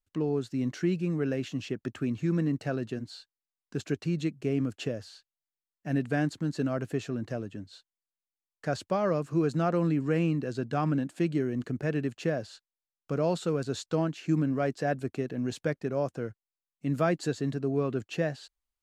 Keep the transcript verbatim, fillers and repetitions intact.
explores the intriguing relationship between human intelligence, the strategic game of chess, and advancements in artificial intelligence. Kasparov, who has not only reigned as a dominant figure in competitive chess, but also as a staunch human rights advocate and respected author, invites us into the world of chess